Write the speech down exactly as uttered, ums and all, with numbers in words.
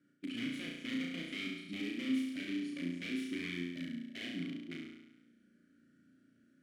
The concept further confirms Diego's titles of Viceroy and Admiral.